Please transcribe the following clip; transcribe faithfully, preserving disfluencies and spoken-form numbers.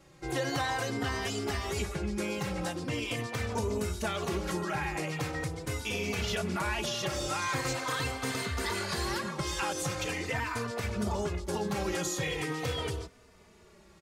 じゃられないないみんなに歌うくらいいいじゃないじゃない暑けりゃもっと燃やせ